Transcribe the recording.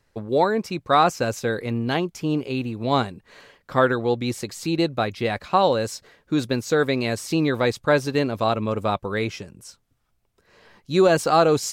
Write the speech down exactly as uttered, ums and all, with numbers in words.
a warranty processor in nineteen eighty-one. Carter will be succeeded by Jack Hollis, who's been serving as Senior Vice President of Automotive Operations. U S Auto